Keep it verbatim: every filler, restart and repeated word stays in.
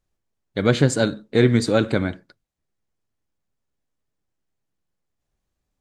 يا باشا اسأل، ارمي سؤال كمان.